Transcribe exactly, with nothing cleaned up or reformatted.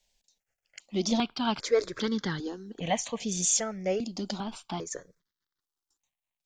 Le directeur actuel du planétarium est l'astrophysicien Neil deGrasse Tyson.